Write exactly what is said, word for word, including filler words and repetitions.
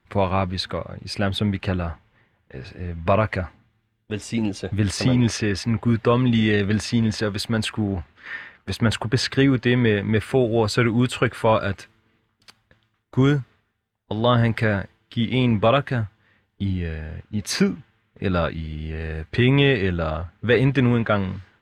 på arabisk, og islam, som vi kalder øh, baraka. Velsignelse. Velsignelse, sådan en guddommelig øh, velsignelse, og hvis man skulle, hvis man skulle beskrive det med, med få ord, så er det udtryk for, at Gud, Allah, han kan give en baraka i, øh, i tid, eller i øh, penge, eller hvad end det nu engang